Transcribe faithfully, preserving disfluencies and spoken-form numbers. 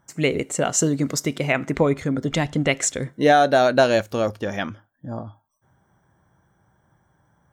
blivit sådär sugen på att sticka hem till pojkrummet och Jack and Dexter. Ja, där, därefter åkte jag hem. Ja.